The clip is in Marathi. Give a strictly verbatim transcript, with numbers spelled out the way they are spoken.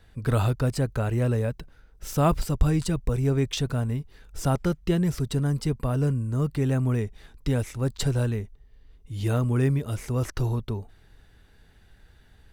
ग्राहकाच्या कार्यालयात साफसफाईच्या पर्यवेक्षकाने सातत्याने सूचनांचे पालन न केल्यामुळे ते अस्वच्छ झाले, यामुळे मी अस्वस्थ होतो.